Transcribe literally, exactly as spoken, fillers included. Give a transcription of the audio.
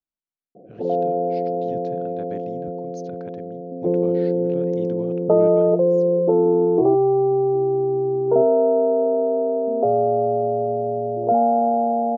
Richter studierte an der Berliner Kunstakademie und war Schüler Eduard Holbeins.